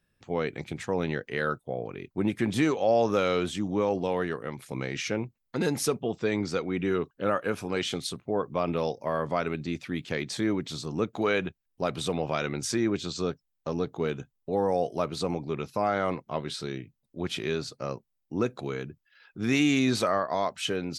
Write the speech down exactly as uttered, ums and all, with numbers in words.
point and controlling your air quality. When you can do all those, you will lower your inflammation. And then simple things that we do in our inflammation support bundle are vitamin D three K two, which is a liquid, liposomal vitamin C, which is a, a liquid, oral liposomal glutathione, obviously, which is a liquid. These are options